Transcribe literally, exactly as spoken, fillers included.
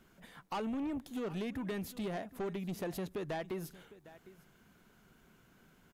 aluminium की जो relative density है फोर डिग्री सेल्सियस पे दैट इज